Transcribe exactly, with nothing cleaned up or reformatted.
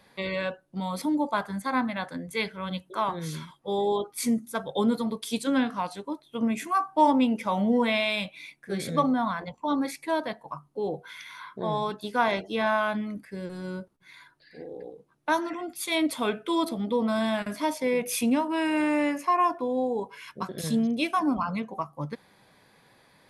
뭐 선고받은 사람이라든지 그러니까 음. 어 진짜 뭐 어느 정도 기준을 가지고 좀 흉악범인 경우에 그 십억 음음. 명 안에 포함을 시켜야 될 것 같고 어 음. 네가 얘기한 그 뭐 빵을 훔친 절도 정도는 사실 징역을 살아도 막 음음. 긴 기간은 아닐 것 같거든.